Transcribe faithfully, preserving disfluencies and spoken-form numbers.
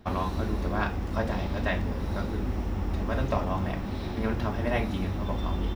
ต่อรองเขาดูแต่ว่าเข้าใจเข้าใจผมก็คือถือว่าต้องต่อรองแหละไม่งั้นทำให้ไม่ได้จริงเขาบอกเขา